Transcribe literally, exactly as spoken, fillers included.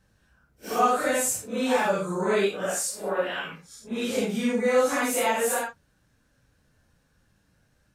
Well, Chris, we have a great list for them. We can view real-time status